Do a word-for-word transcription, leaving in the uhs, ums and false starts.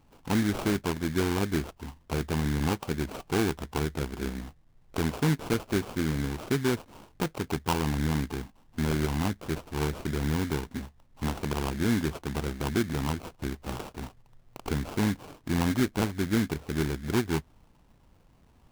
Он еще и повредил лодыжку, поэтому не мог ходить в школу какое-то время. Цинь-Цинь после сильных усилий подкупала монету, но ее мать чувствовала себя неудобно. Она собрала деньги, чтобы раздобыть для мальчика лекарства. Цинь-Цинь и Нанди каждый день приходили к другу